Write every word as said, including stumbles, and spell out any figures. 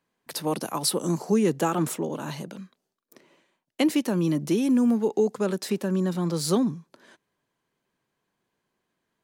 worden als we een goede darmflora hebben. En vitamine D noemen we ook wel het vitamine van de zon.